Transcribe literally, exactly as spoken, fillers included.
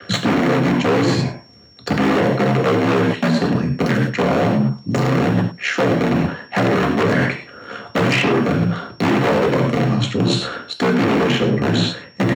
Studio Joyce, Catalog Over, Silly Butter Draw, Lauren, Shrubben, Howard Black, Unsherman, Blue Ball Above the Nostrils, Studio Shoulders,